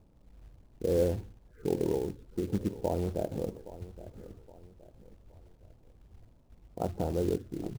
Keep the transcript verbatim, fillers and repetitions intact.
There, shoulder rolls, so you can keep clawing with that hook. Last time I go speed.